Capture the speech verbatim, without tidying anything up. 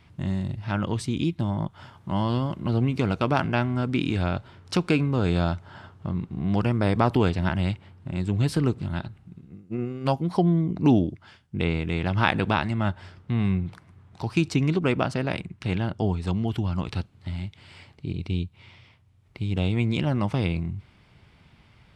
hàm lượng oxy ít nó nó nó giống như kiểu là các bạn đang bị uh, chốc kinh bởi uh, một em bé ba tuổi chẳng hạn ấy, dùng hết sức lực chẳng hạn, nó cũng không đủ để để làm hại được bạn, nhưng mà um, có khi chính cái lúc đấy bạn sẽ lại thấy là ôi giống mùa thu Hà Nội thật. Đấy. thì thì thì đấy mình nghĩ là nó phải